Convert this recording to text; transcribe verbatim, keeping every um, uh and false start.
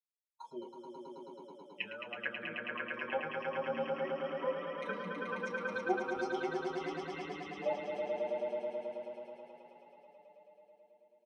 cool. You know, like I think